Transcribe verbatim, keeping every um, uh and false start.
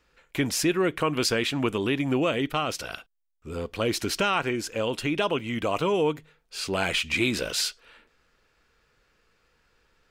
Consider a conversation with a Leading the Way pastor. The place to start is ltw.org slash Jesus.